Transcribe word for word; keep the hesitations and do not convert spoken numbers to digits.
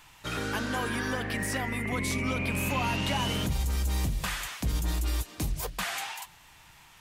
I know you're looking, tell me what you looking for, I got it.